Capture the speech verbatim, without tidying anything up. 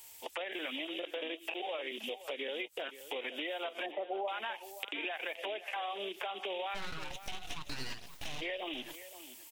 pues la Unión de Cuba y los periodistas por el Día de la Prensa Cubana, y la respuesta a un canto bajo dieron